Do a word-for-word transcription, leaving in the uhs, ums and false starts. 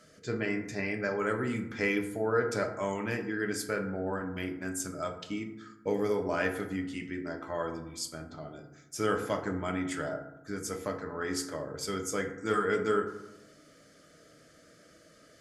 to maintain, that whatever you pay for it to own it, you're going to spend more in maintenance and upkeep over the life of you keeping that car than you spent on it. So they're a fucking money trap because it's a fucking race car. So it's like they're they're